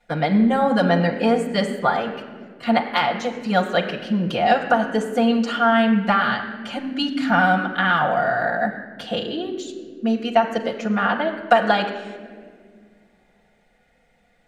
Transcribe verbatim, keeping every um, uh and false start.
them and know them. And there is this like kind of edge it feels like it can give, but at the same time that can become our cage. Maybe that's a bit dramatic, but like